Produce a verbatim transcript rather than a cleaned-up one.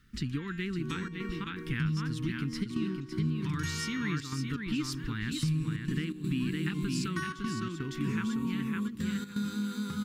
To Your Daily Bible Podcast as we continue, continue our series our on series the Peace Plan. Plan. Today will be episode two. So if you haven't yet,